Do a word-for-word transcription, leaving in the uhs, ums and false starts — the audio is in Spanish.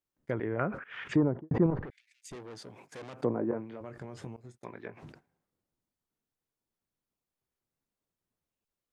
calidad. Sí, no, aquí decimos que sí, eso. Se llama Tonayán, la marca más famosa es Tonayán.